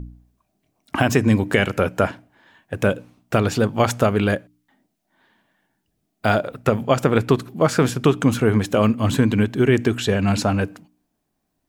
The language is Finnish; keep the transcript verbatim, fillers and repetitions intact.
hän sitten niinku kertoi, että, että tällaisille vastaaville, ää, vastaaville, tutk- vastaaville tutkimusryhmistä on, on syntynyt yrityksiä ja ne on saaneet